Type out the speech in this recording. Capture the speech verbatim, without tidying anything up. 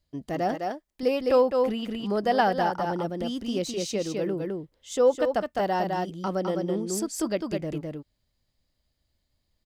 ನಂತರ Plato, Crete ಮೊದಲಾದ ಅವನ ಪ್ರೀತಿಯ ಶಿಷ್ಯರುಗಳು ಶೋಕತಪ್ತರಾಗಿ ಅವನನ್ನು ಸುತ್ತುಗಟ್ಟಿದರು.